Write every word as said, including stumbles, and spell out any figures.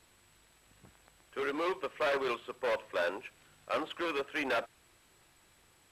To remove the flywheel support flange, unscrew the three nuts